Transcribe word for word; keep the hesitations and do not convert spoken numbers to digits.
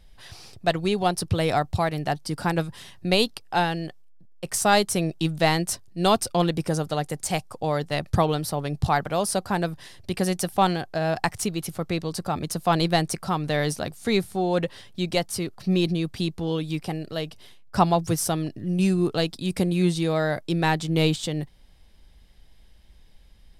But we want to play our part in that to kind of make an exciting event, not only because of the like the tech or the problem solving part, but also kind of because it's a fun uh, activity for people to come. It's a fun event to come. There is like free food, you get to meet new people, you can like come up with some new, like you can use your imagination.